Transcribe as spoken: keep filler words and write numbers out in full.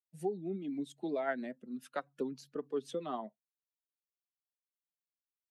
volume muscular, né, para não ficar tão desproporcional.